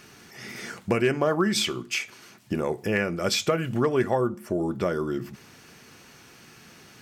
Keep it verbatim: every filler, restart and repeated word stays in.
But in my research, you know, and I studied really hard for diarrhea.